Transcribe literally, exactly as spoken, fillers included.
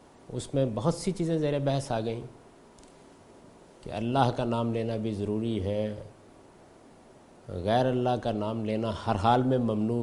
उसमें बहुत सी चीज़ें ज़ेर बहस आ गई कि अल्लाह का नाम लेना भी ज़रूरी है, गैर अल्लाह का नाम लेना हर हाल में ममनू